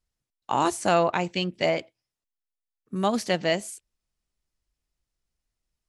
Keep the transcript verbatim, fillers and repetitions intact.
Also, I think that most of us